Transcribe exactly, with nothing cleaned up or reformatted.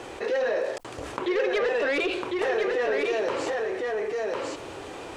Get it. You're gonna give it three? You're gonna give it three? Get it, get it, get it, get it.